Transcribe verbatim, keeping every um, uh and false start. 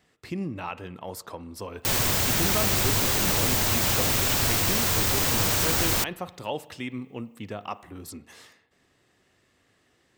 Pinnnadeln auskommen soll. Die Pinnwand wird mit dem neuen Klebstoff gestrichen und unten am Zettel einfach draufkleben und wieder ablösen.